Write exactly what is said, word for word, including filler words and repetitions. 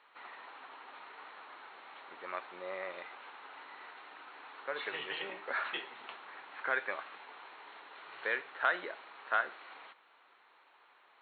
見てますね。疲れてるんでしょうか。疲れてます。Very tired. tired.